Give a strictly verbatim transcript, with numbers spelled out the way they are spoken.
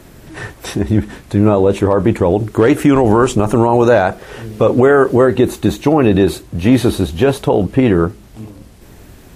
Do not let your heart be troubled. Great funeral verse, nothing wrong with that. But where, where it gets disjointed is Jesus has just told Peter,